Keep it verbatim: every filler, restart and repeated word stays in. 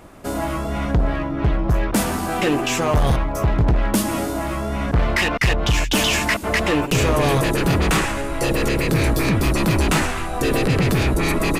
Control. Control.